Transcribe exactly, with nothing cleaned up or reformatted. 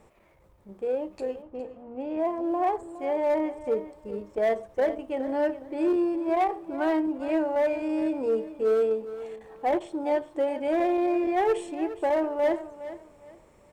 Дякуй, сейчас кадгину пинят мангивайники, аж не тырей, аж и повод.